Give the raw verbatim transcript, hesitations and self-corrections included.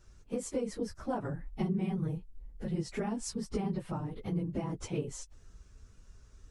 His face was clever and manly, but his dress was dandified and in bad taste.